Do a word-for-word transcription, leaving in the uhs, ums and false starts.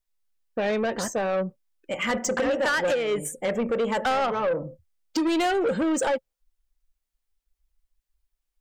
Very much that, so. It had to go I mean, that, that way. Is, everybody had their oh, role. Do we know whose